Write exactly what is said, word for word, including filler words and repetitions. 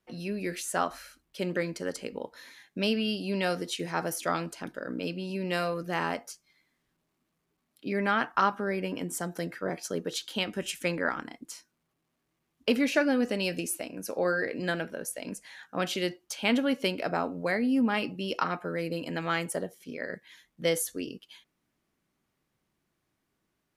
you yourself can bring to the table. Maybe you know that you have a strong temper. Maybe you know that you're not operating in something correctly, but you can't put your finger on it. If you're struggling with any of these things or none of those things, I want you to tangibly think about where you might be operating in the mindset of fear this week.